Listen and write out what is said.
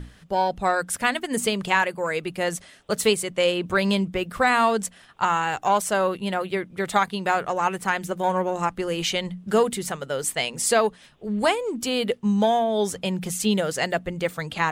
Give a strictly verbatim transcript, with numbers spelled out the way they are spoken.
ballparks, kind of in the same category because, let's face it, they bring in big crowds. Uh, also, you know, you're you're talking about a lot of times the vulnerable population go to some of those things. So when did malls and casinos end up in different categories?